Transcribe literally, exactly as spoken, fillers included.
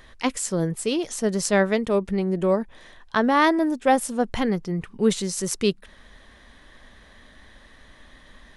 "Excellency," said the servant, opening the door, "a man in the dress of a penitent wishes to speak."